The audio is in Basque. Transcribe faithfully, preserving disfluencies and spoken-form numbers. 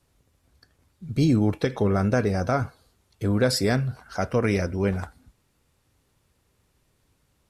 Bi urteko landarea da, Eurasian jatorria duena.